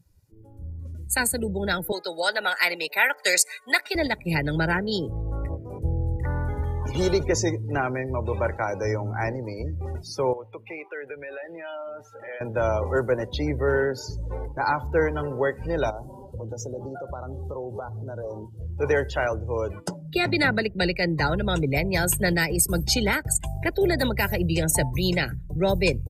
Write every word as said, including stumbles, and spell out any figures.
Sasalubong na ang photo wall ng mga anime characters na kinalakihan ng marami. Hilig kasi namin mababarkada yung anime. So, to cater the millennials and the uh, urban achievers na after ng work nila, punta sila dito parang throwback na rin to their childhood. Kaya binabalik-balikan daw ng mga millennials na nais mag-chillax, katulad ng magkakaibigang Sabrina, Robin,